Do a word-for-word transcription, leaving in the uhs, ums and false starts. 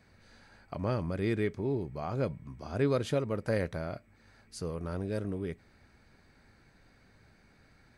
అమ్మా మరి రేపు బాగా భారీ వర్షాలు పడతాయట. సో నాన్నగారు నువ్వు